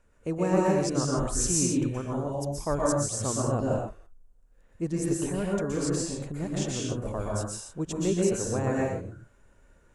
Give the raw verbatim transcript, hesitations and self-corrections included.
A wagon is not perceived when all its parts are summed up. It is the characteristic connection of the parts which makes it a wagon.